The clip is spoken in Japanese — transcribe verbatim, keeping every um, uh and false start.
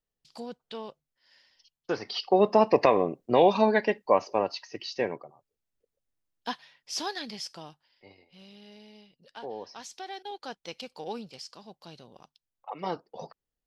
気候と、そうですね。気候とあと多分、ノウハウが結構アスパラ蓄積してるのかな。あ、そうなんですか。ええ、へえ。あ、こう、アスパラ農家って結構多いんですか、北海道は。あ、まあ、